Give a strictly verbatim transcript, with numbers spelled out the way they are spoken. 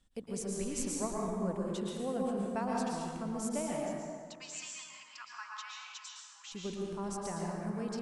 It was a piece of rotten wood which had fallen from the balustrade upon the stairs. To be seen and picked up by Jane just before she would be passed down on her way to